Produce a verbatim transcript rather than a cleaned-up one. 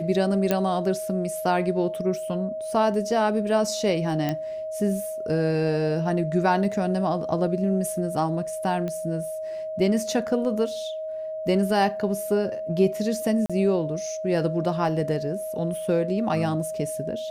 biranı birana alırsın, misler gibi oturursun. Sadece abi biraz şey hani siz e, hani güvenlik önlemi al- alabilir misiniz, almak ister misiniz? Deniz çakıllıdır. Deniz ayakkabısı getirirseniz iyi olur. Ya da burada hallederiz. Onu söyleyeyim, ayağınız kesilir.